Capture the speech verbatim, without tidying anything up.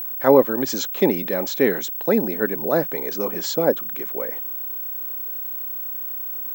However, Missus Kinney downstairs plainly heard him laughing as though his sides would give way.